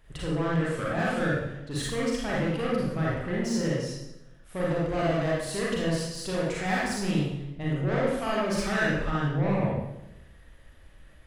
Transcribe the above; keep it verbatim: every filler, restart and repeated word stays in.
to wander forever, disgraced by the guilt of my princes. For the blood of Apsyrtus still tracks me, and woe follows hard upon woe.